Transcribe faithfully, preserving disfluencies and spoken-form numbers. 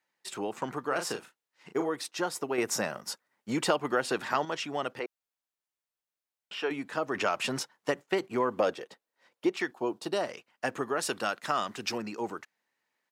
tool from Progressive. It works just the way it sounds. You tell Progressive how much you want to pay, show you coverage options that fit your budget. Get your quote today at progressive dot com to join the over